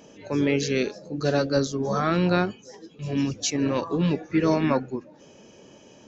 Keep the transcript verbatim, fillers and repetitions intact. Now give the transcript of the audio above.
ukomeje kugaragaza ubuhanga mu mukino w'umupira w'amaguru